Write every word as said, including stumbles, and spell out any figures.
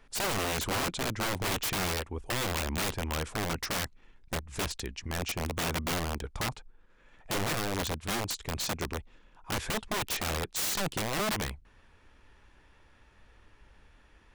Sunrise, once I drove my chariot with all my might in my forward track, that vestige mentioned by the Baron de Tott, and when I was advanced considerably, I felt my chariot sinking under me.